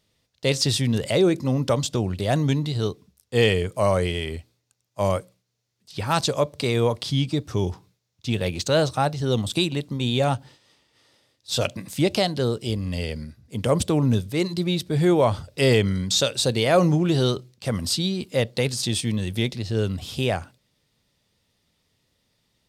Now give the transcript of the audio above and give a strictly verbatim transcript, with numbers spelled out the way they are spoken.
Datatilsynet er jo ikke nogen domstol, det er en myndighed, øh, og, øh, og de har til opgave at kigge på de registrerede rettigheder, måske lidt mere sådan firkantet, end øh, en domstol nødvendigvis behøver. Øh, så, så det er jo en mulighed, kan man sige, at Datatilsynet i virkeligheden her